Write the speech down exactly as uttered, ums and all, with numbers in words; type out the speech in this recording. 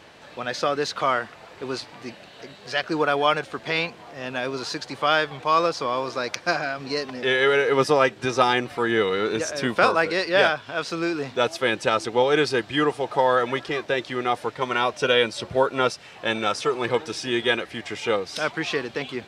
When I saw this car, it was the, exactly what I wanted for paint, and it was a sixty-five Impala, so I was like, I'm getting it. It, it was like designed for you. It, it's yeah, too it felt perfect. like it, yeah, yeah, absolutely. That's fantastic. Well, it is a beautiful car, and we can't thank you enough for coming out today and supporting us, and uh, certainly hope to see you again at future shows. I appreciate it. Thank you.